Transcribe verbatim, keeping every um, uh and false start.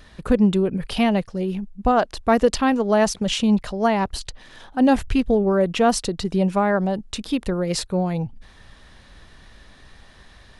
I couldn't do it mechanically, but by the time the last machine collapsed, enough people were adjusted to the environment to keep the race going.